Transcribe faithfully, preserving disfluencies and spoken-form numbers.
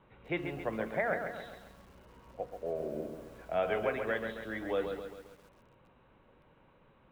hidden from their parents. Oh, uh, their wedding registry was